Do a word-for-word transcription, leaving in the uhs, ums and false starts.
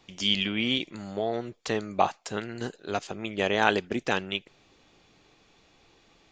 Di Louis Mountbatten, la famiglia reale britannica